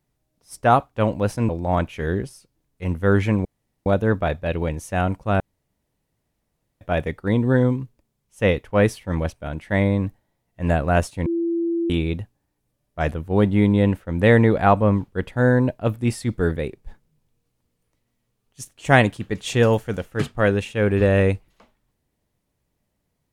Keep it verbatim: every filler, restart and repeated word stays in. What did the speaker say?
Stop Don't Listen to Launchers, Inversion Weather by Bedouin SoundCloud, by The Green Room, Say It Twice from Westbound Train, and that last tune, Indeed, by The Void Union from their new album, Return of the Super Vape. Just trying to keep it chill for the first part of the show today.